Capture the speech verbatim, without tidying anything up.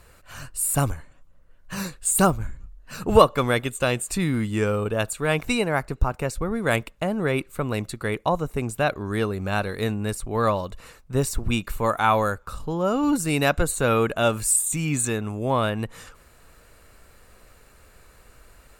Summer. Summer. Welcome, Rankensteins, to Yo That's Rank, the interactive podcast where we rank and rate from lame to great all the things that really matter in this world. This week, for our closing episode of Season one,